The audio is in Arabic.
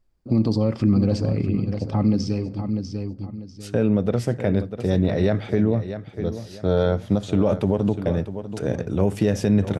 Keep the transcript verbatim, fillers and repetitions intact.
وانت صغير في وانت المدرسة، صغير في ايه كانت المدرسة، عاملة ايه ازاي كانت وكده؟ عاملة ازاي وكانت عاملة بس ازاي؟ المدرسة بس كانت المدرسة يعني أيام كانت يعني حلوة. أيام حلوة. بس آه، في نفس بس الوقت في برضو نفس الوقت كانت برضو آه، كانت اللي هو فيها سنة